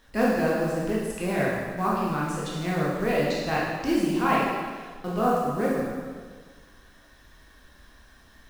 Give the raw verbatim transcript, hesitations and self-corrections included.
Gub-Gub was a bit scared, walking on such a narrow bridge at that dizzy height above the river.